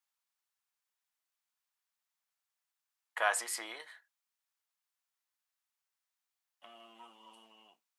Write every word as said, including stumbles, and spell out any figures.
Casi sí. Mm,